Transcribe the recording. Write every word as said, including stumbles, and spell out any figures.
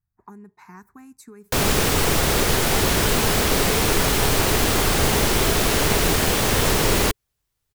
on the pathway to a